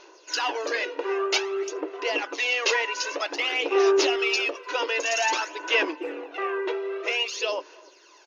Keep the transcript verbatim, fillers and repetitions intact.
That I've been ready since my day. Tell me he was coming to the house to get me. He ain't show.